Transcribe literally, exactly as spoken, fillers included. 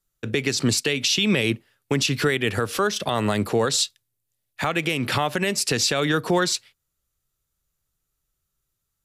the biggest mistake she made when she created her first online course, how to gain confidence to sell your course,